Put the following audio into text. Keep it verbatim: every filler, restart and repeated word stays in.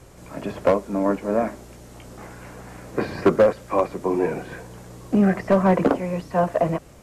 I just spoke and the words were there. This is the best possible news. You work so hard to cure yourself and...